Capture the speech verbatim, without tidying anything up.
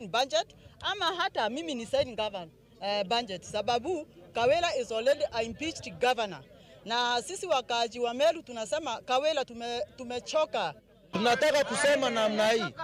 budget ama hata mimi ni signing governor uh, budget sababu Kawela is already a impeached governor. Na sisi wakaaji wa Meru tunasema Kawela tume, tumechoka. Tunataka kusema namna hii.